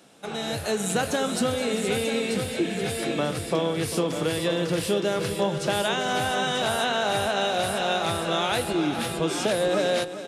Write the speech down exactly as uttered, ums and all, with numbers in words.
عزتم تویی، من پای سفره تو شدم محترم. علی حسین